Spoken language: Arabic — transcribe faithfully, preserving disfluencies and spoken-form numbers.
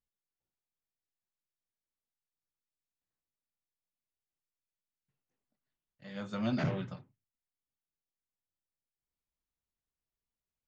هي زمان قوي طبعا.